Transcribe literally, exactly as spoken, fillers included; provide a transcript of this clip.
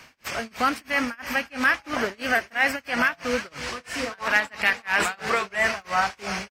Enquanto tiver mato, vai queimar tudo ali, atrás vai queimar tudo. Atrás da carcaça. Mas o problema lá tem